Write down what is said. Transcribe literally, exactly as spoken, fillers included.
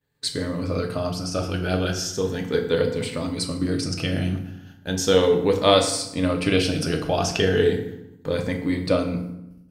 experiment with other comps and stuff like that, but I still think that they're at their strongest when Bjergsen's carrying. And so with us, you know, traditionally it's like a Quas carry, but I think we've done